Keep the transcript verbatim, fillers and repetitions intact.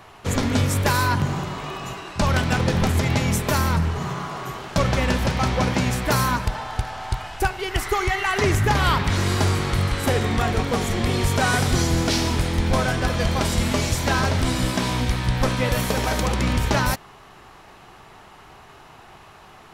Por andar de facilista, por querer ser vanguardista, también estoy en la lista. Ser humano consumista, tú, por andar de facilista, tú, por querer ser vanguardista.